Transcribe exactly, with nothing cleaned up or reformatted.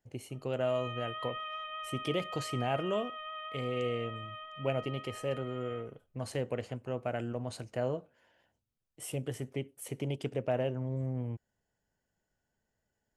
veinticinco grados de alcohol. Si quieres cocinarlo, em, bueno, tiene que ser, no sé, por ejemplo, para el lomo salteado, siempre se, te- se tiene que preparar en un,